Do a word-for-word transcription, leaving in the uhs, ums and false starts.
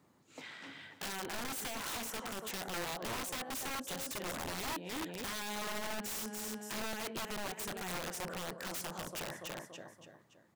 And I will say hustle culture a lot in this episode, just to warn you. And I might even mix up my words and call it hustle culture.